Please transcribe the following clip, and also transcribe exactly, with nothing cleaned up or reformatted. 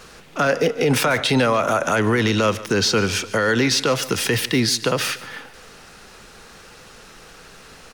Uh, in fact, you know, I, I really loved the sort of early stuff, the fifties stuff.